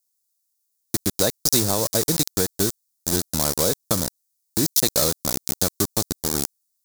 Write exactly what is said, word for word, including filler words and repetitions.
This is actually how I integrated with my right command. Please check out my GitHub repository.